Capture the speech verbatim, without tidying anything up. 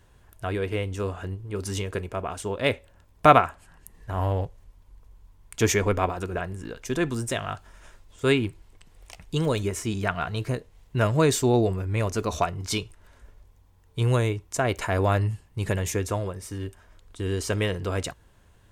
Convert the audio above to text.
然后有一天你就很有自信的跟你爸爸说：“哎、欸，爸爸。”然后就学会爸爸这个单字了，绝对不是这样啊。所以英文也是一样啦，你可能会说我们没有这个环境，因为在台湾你可能学中文是就是身边的人都在讲，